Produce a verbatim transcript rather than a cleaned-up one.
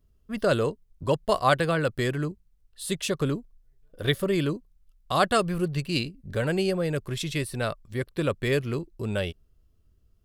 జాబితాలో గొప్ప ఆటగాళ్ళ పేరులు, శిక్షకులు, రిఫరీలు, ఆట అభివృద్ధికి గణనీయమైన కృషి చేసిన వ్యక్తుల పేర్లు ఉన్నాయి.